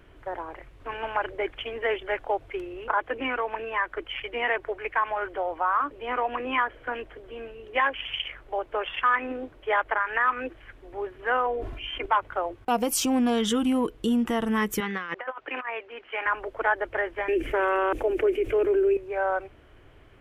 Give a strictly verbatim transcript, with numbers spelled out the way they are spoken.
Sunt număr de cincizeci de copii, atât din România cât și din Republica Moldova. Din România sunt din Iași, Botoșani, Piatra Neamț, Buzău și Bacău. Aveți și un juriu internațional. De la prima ediție ne-am bucurat de prezența compozitorului